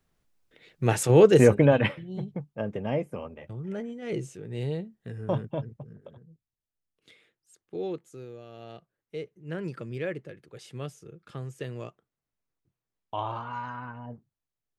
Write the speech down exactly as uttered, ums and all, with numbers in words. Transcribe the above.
まあそうですね。強くなるなんてないですもんね。そんなにないですよね。うんうんうんうん。スポーツは、え、何か見られたりとかします？観戦は。ああ。